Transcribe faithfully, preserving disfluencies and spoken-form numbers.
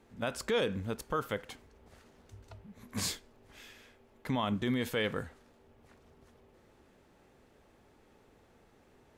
That's good. That's perfect. Come on, do me a favor.